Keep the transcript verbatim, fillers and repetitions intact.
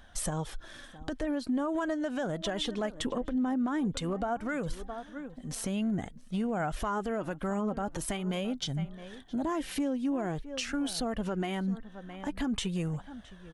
myself, but there is no one in the village I should like to open my mind to about Ruth. And seeing that you are a father of a girl about the same age, and that I feel you are a true sort of a man, I come to you.